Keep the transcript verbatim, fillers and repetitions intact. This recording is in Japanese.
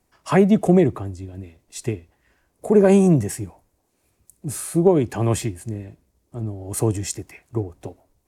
入り込める感じがねしてこれがいいんですよ。すごい楽しいですね。あの操縦しててローと